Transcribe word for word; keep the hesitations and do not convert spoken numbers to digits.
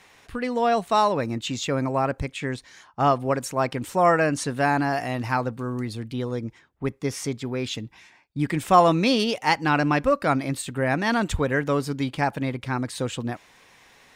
pretty loyal following, and she's showing a lot of pictures of what it's like in Florida and Savannah and how the breweries are dealing with this situation. You can follow me at Not In My Book on Instagram and on Twitter. Those are the Caffeinated Comics social network.